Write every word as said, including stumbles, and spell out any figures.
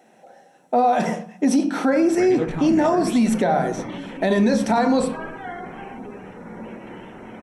Uh, is he crazy? He knows these guys. And in this timeless